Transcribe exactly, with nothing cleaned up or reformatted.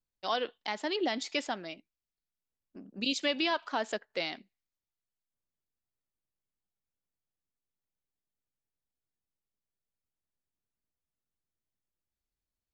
और ऐसा नहीं लंच के समय, बीच में भी आप खा सकते हैं।